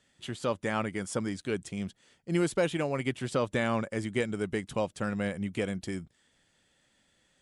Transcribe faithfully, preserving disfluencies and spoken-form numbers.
Get yourself down against some of these good teams, and you especially don't want to get yourself down as you get into the Big twelve tournament and you get into